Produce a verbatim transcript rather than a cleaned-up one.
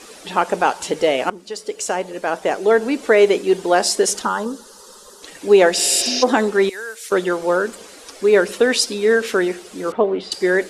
talk about today. I'm just excited about that. Lord, we pray that you'd bless this time. We are so hungrier for your word. We are thirstier for your, your Holy Spirit.